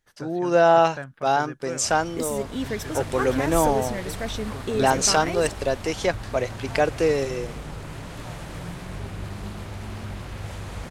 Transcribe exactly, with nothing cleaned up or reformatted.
dudas, van pensando o por lo menos lanzando estrategias para explicarte